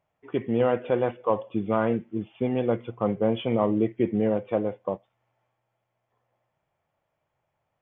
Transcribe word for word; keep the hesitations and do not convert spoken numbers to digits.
Liquid mirror telescope design is similar to conventional liquid mirror telescopes.